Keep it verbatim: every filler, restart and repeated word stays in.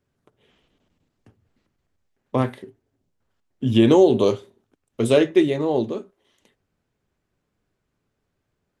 Bak, yeni oldu. Özellikle yeni oldu.